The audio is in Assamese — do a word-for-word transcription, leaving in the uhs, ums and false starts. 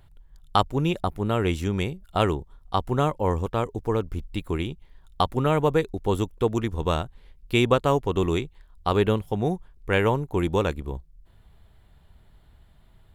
আপুনি আপোনাৰ ৰেজ্যুমে আৰু আপোনাৰ অৰ্হতাৰ ওপৰত ভিত্তি কৰি আপোনাৰ বাবে উপযুক্ত বুলি ভবা কেইবাটাও পদলৈ আবেদনসমূহ প্ৰেৰণ কৰিব লাগিব।